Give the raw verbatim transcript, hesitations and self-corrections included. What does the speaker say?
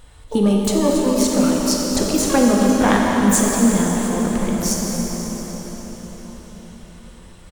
He made two or three strides, took his friend on his back, and set him down before the prince.